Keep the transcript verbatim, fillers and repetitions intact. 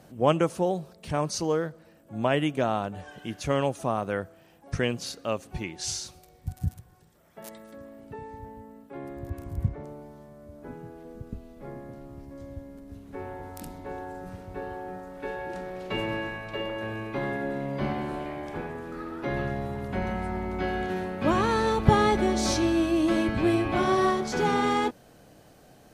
Wonderful Counselor, Mighty God, Eternal Father, Prince of Peace.